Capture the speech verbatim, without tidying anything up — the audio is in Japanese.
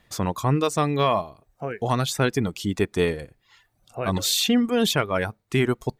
その神田さんがお話しされてるのを聞いてて、はい、あの新聞社がやっているポッ